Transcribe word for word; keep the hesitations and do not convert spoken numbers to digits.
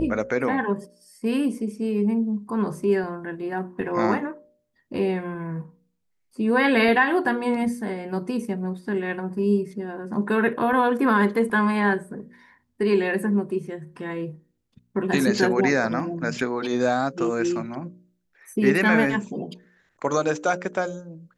Sí, para Perú. claro, sí, sí, sí, es bien conocido en realidad, pero Ah, bueno, em, si voy a leer algo también es eh, noticias, me gusta leer noticias, aunque ahora, ahora últimamente están medias eh, thriller esas noticias que hay por la sí, la situación. inseguridad, ¿no? La seguridad, todo eso, Sí, ¿no? sí, Y están dime, medias feas. ¿por dónde estás? ¿Qué tal?